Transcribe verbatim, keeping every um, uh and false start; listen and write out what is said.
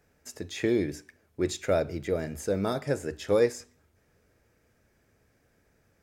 to choose which tribe he joins. So Mark has the choice